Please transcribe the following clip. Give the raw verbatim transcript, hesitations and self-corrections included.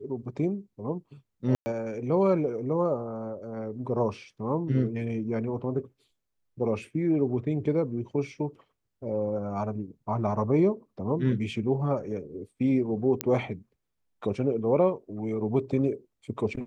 روبوتين، تمام. مم. آه اللي هو اللي هو آه آه، جراج، تمام. مم. يعني يعني اوتوماتيك جراج، في روبوتين كده بيخشوا آه على ال- على العربيه، تمام، مم. بيشيلوها. يعني في روبوت واحد في الكاوتشين اللي ورا، وروبوت تاني في الكاوتشين